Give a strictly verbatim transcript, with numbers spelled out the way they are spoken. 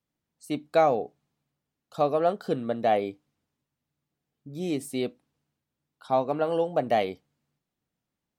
สิบเก้าเขากำลังขึ้นบันไดยี่สิบเขากำลังลงบันได